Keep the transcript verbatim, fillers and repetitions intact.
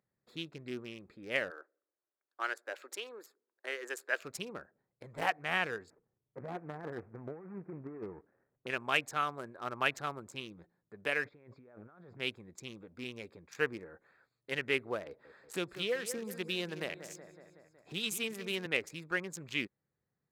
he can do, meaning Pierre, on a special teams, as a special teamer. And that matters. That matters. The more you can do in a Mike Tomlin, on a Mike Tomlin team, the better chance you have of not just making the team, but being a contributor in a big way. So Pierre seems to be in the mix. He seems to be in the mix. He's bringing some juice.